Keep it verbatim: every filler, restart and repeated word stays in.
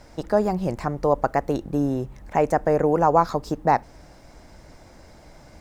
ก็ยังเห็นทำตัวปกติดีใครจะไปรู้เราว่าเขาคิดแบบ